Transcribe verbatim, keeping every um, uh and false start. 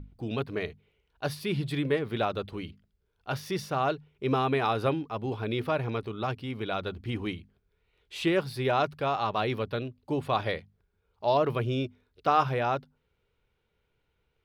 हुकूमत में अस्सी हिजरी में विलादत हुई। अस्सी साल इमाम आज़म अबू हनीफ़ा रहमतुल्लाह की विलादत भी हुई। शेख ज़ियाद का आबाई वतन कूफ़ा है और वहीं ताहयात